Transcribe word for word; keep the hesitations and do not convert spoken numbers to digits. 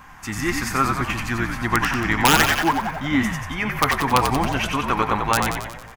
Здесь я сразу хочу сделать небольшую ремарочку. Есть инфа, что возможно что-то в этом плане